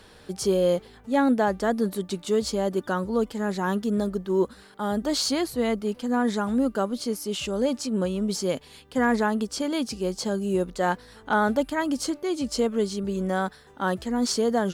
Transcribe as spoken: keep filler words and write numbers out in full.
제 양다 자든주 직조체야 데 강글로 키라 랑기 능도 다 셰소야 데 키라 랑뮤 가부치시 쇼레 직모 임비세 키라 랑기 첼레지게 차기 옆자 다 키랑기 칠대직 제브르지미나 키랑 셰단